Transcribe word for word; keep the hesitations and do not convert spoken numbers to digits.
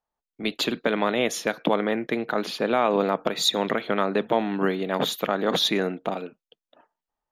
Mitchell permanece actualmente encarcelado en la prisión regional de Bunbury en Australia Occidental.